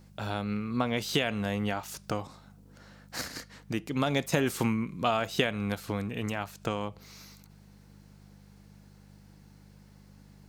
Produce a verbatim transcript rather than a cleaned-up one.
um, mange kjerne in jafto. Det mange telefon uh, kjerne från in jafto.